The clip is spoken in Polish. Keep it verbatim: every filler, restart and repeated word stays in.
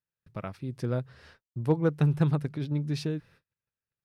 parafii i tyle. W ogóle ten temat jakoś nigdy się